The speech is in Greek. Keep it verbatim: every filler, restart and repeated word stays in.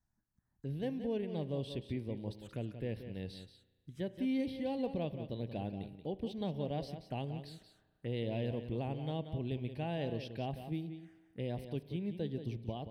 Δεν μπορεί να δώσει επίδομα στους καλλιτέχνες, γιατί έχει άλλα πράγματα να κάνει, όπως να αγοράσει τάγκς, ε, αεροπλάνα, πολεμικά αεροσκάφη, ε, αυτοκίνητα για τους μπάτ,